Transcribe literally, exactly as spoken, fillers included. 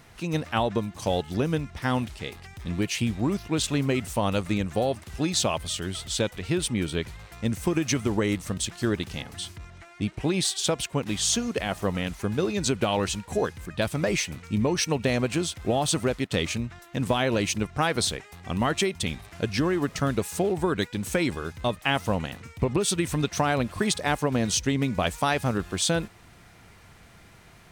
making an album called Lemon Pound Cake, in which he ruthlessly made fun of the involved police officers set to his music and footage of the raid from security cams. The police subsequently sued Afroman for millions of dollars in court for defamation, emotional damages, loss of reputation, and violation of privacy. On March eighteenth, a jury returned a full verdict in favor of Afroman. Publicity from the trial increased Afroman's streaming by five hundred percent,